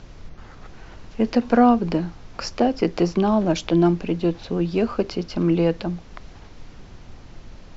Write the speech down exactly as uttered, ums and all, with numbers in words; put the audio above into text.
это правда. Кстати, ты знала, что нам придется уехать этим летом?